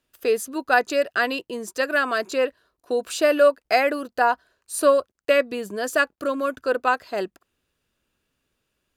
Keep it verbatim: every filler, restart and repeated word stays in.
फेसबुकाचेर आनी इंस्टाग्रामाचेर खुबशे लोक एड उरता सो ते बिजनसाक प्रोमोट करपाक हेल्प